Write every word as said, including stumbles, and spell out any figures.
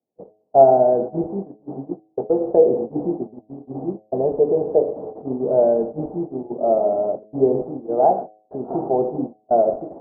uh, D C to D C. The first stack is D C to D C, D C, and then second stack to uh, D C to uh, B N C, right? To two forty, uh, sixty.